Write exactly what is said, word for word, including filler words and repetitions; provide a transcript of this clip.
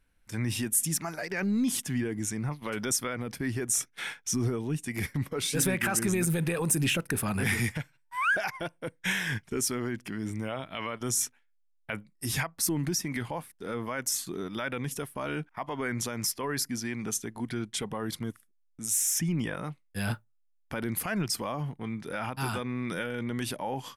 den ich jetzt diesmal leider nicht wieder gesehen habe, weil das wäre natürlich jetzt so eine richtige Maschine. Das wäre krass gewesen. gewesen, wenn der uns in die Stadt gefahren hätte. Das wäre wild gewesen, ja. Aber das, ich habe so ein bisschen gehofft, war jetzt leider nicht der Fall, habe aber in seinen Stories gesehen, dass der gute Jabari Smith Senior ja. bei den Finals war und er hatte ah. dann äh, nämlich auch